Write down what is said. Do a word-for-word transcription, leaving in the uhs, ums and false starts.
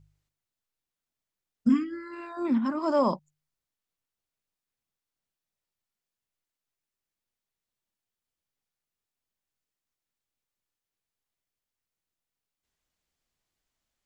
うーん、なるほど。